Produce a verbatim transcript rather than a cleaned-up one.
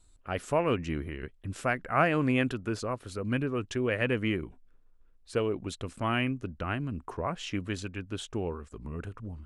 I followed you here. In fact, I only entered this office a minute or two ahead of you. So it was to find the diamond cross you visited the store of the murdered woman.